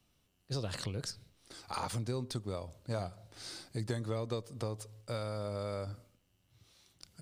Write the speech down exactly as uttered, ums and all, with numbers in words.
Is dat eigenlijk gelukt? Ah, van deel natuurlijk wel, ja. Ik denk wel dat... dat uh,